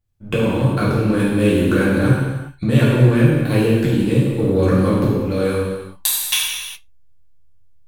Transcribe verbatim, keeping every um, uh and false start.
Do abungwen me Uganda me abungwen aye pii ne owoto mabor loyo.